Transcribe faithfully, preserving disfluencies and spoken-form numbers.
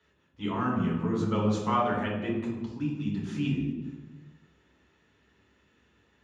The army of Rosabella's father had been completely defeated.